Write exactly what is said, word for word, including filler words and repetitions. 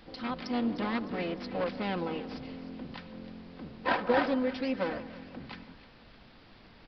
Top ten dog breeds for families. Golden Retriever.